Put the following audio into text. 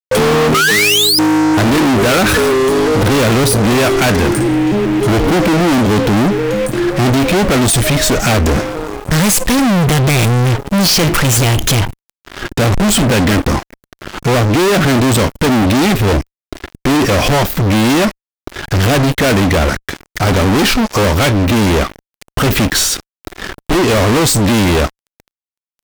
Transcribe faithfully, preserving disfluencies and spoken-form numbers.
Réalos Béa Ad. Le contenu en breton, indiqué par le suffixe ad. Respect d'Aben, Michel Préziac. Der Hus der Götter. Or guerre in dieser Pengevo, et Hof guerre, radical égal. Agawish or rag guerre, préfixe. Et Los guerre.